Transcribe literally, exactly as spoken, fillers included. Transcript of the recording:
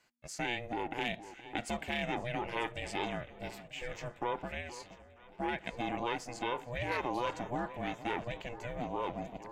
saying that, hey, it's okay that we don't have these other, these future properties, right, that are licensed off. We have a lot to work with that we can do a lot with.